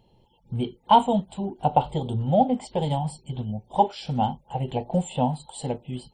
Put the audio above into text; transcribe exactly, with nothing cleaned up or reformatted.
mais avant tout à partir de mon expérience et de mon propre chemin, avec la confiance que cela puisse